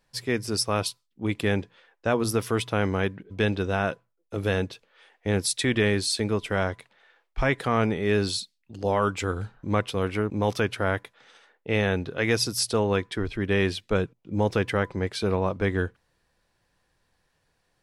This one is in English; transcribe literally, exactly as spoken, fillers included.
Cascades this last weekend. That was the first time I'd been to that event, and it's two days, single track. PyCon is larger, much larger, multi-track, and I guess it's still like two or three days, but multi-track makes it a lot bigger.